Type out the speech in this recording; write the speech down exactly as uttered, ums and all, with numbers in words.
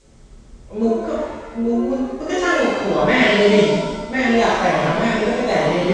มึงก็มึงมึงก็ช่างหัวแม่เลยดิแม่ไม่อยากแต่งนะแม่ไม่ได้แต่งเอง